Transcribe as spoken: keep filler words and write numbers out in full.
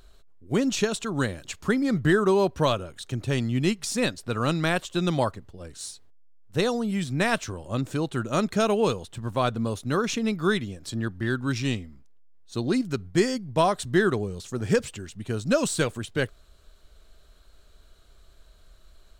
Winchester Ranch premium beard oil products contain unique scents that are unmatched in the marketplace. They only use natural, unfiltered, uncut oils to provide the most nourishing ingredients in your beard regime. So leave the big box beard oils for the hipsters, because no self-respect